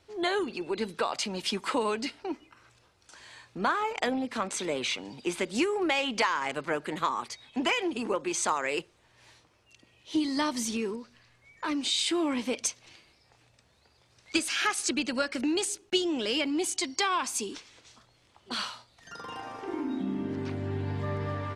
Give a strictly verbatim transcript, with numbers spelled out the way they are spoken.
No, you would have got him if you could. My only consolation is that you may die of a broken heart, and then he will be sorry. He loves you. I'm sure of it. This has to be the work of Miss Bingley and Mister Darcy. Oh.